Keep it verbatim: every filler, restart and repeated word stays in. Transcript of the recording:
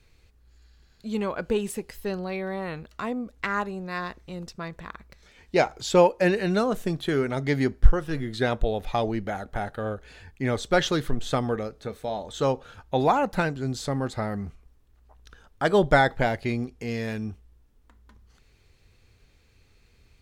you know, a basic thin layer in. I'm adding that into my pack. Yeah. So, and, and another thing too, and I'll give you a perfect example of how we backpack our, you know, especially from summer to, to fall. So a lot of times in summertime, I go backpacking and